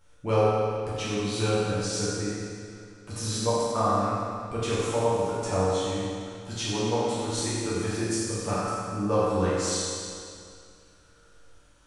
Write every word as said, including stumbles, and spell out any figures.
Well, but you observe necessity, that it is not I, but your father that tells you that you are not to receive the visits of that Lovelace.